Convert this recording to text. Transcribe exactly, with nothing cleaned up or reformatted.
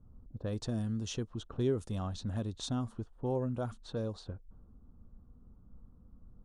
At eight a m the ship was clear of the ice and headed south with fore and aft sail set.